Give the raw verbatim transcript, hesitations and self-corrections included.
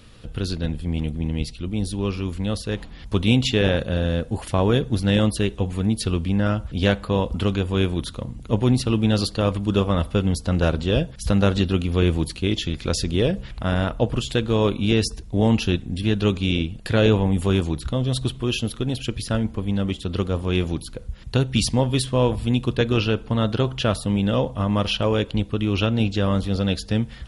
Prezydent w imieniu Gminy Miejskiej Lubin złożył wniosek o podjęcie uchwały uznającej obwodnicę Lubina jako drogę wojewódzką. Obwodnica Lubina została wybudowana w pewnym standardzie, standardzie drogi wojewódzkiej, czyli klasy G. A oprócz tego jest, łączy dwie drogi krajową i wojewódzką. W związku z powyższym, zgodnie z przepisami, powinna być to droga wojewódzka. To pismo wysłał w wyniku tego, że ponad rok czasu minął, a marszałek nie podjął żadnych działań związanych z tym,